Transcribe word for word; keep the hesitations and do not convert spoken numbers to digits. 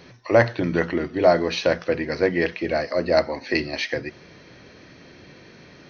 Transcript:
A legtündöklőbb világosság pedig az egérkirály agyában fényeskodik.